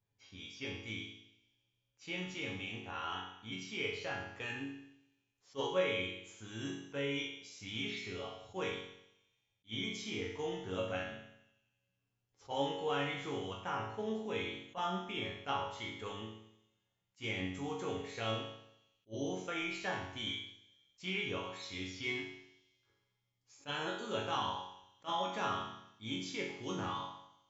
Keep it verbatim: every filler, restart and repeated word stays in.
体性地，清净明达一切善根。所谓慈悲喜舍慧，一切功德本。从观入大空慧方便道智中，见诸众生无非善地，皆有实心。三恶道、刀杖一切苦恼，